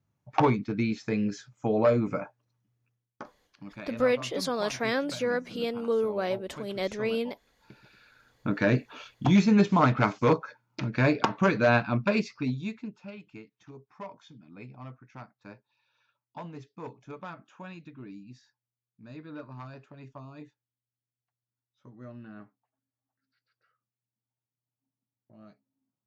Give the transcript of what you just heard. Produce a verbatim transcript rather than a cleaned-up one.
point do these things fall over? Okay, the bridge is on the Trans-European motorway between Edrine. Okay, using this Minecraft book, okay, I'll put it there, and basically you can take it to approximately, on a protractor, on this book, to about twenty degrees, maybe a little higher, twenty-five. That's what we're on now. Right,